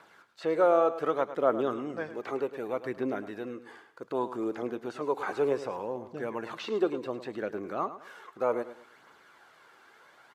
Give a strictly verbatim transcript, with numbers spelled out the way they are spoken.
제가 들어갔더라면 네. 뭐 당대표가 되든 안 되든 또 그 당대표 선거 과정에서 네. 그야말로 혁신적인 정책이라든가 그다음에